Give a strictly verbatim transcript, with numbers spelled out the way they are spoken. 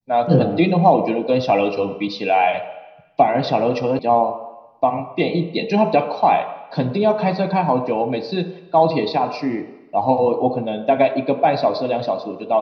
那垦丁的话，我觉得跟小琉球比起来，反而小琉球比较方便一点，就它比较快。垦丁要开车开好久，我每次高铁下去，然后我可能大概一个半小时、两小时我就到